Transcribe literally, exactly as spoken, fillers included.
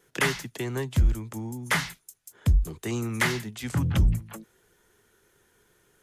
Preto e pena de urubu, não tenho medo de voodoo.